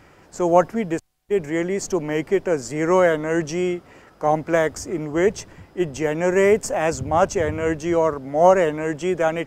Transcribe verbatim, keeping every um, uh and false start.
So what we decided really is to make it a zero energy complex in which it generates as much energy or more energy than it